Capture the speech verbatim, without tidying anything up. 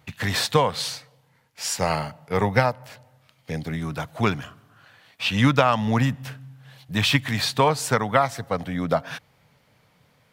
Hristos s-a rugat pentru Iuda, culmea. Și Iuda a murit, deși Hristos se rugase pentru Iuda.